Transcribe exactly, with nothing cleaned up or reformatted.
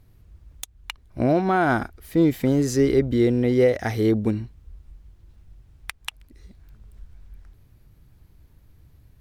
Nwoma a mfimfini dze ebien no yɛ ahabun.